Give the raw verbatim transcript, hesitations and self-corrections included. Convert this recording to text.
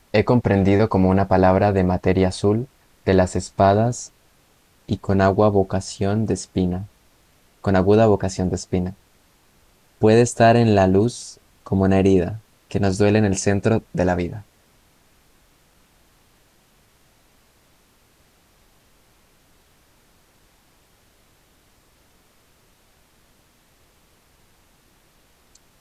he comprendido como una palabra de materia azul, de las espadas, y con agua vocación de espina, con aguda vocación de espina. Puede estar en la luz como una herida, que nos duele en el centro de la vida.